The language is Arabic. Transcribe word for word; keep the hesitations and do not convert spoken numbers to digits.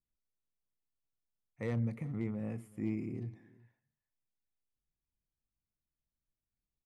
أيام ما كان بيمثل.